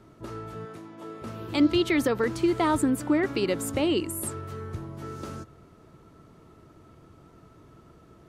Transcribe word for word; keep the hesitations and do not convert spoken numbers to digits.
and features over two thousand square feet of space.